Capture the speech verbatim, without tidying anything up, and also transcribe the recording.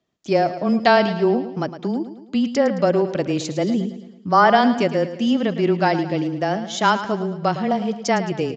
ಒಂಟಾರಿಯೋ ಮತ್ತು ಪೀಟರ್ ಬರೋ ಪ್ರದೇಶದಲ್ಲಿ ವಾರಾಂತ್ಯದ ತೀವ್ರ ಬಿರುಗಾಳಿಗಳಿಂದ ಶಾಖವು ಬಹಳ ಹೆಚ್ಚಾಗಿದೆ.